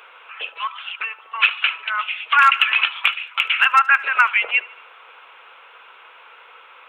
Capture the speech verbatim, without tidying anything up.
Leva descendo a avenida.